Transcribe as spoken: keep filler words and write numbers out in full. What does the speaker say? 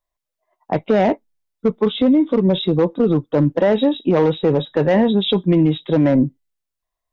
Aquest proporciona informació del producte a empreses i a les seves cadenes de subministrament.